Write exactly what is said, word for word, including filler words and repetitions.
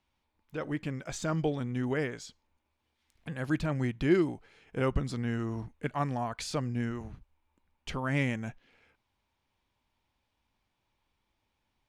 that we can assemble in new ways. And every time we do, it opens a new, it unlocks some new terrain